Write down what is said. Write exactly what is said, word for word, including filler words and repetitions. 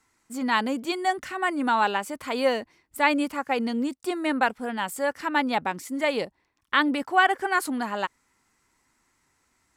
लाजिनानै दि नों खामानि मावालासे थायो, जायनि थाखाय नोंनि टिम मेम्बारफोरनासो खामानिया बांसिन जायो। आं बेखौ आरो खोनासंनो हाला!